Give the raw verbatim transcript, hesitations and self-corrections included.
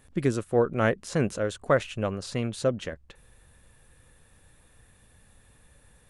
because a fortnight since I was questioned on the same subject.